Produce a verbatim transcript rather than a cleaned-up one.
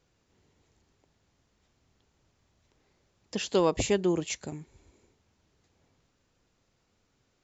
ты что вообще дурочка